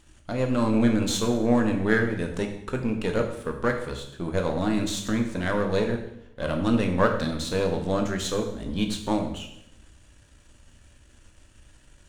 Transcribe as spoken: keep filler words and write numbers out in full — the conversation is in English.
I have known women so worn and weary that they couldn't get up for breakfast, who had a lion's strength an hour later at a Monday markdown sale of laundry soap and Yeats foams.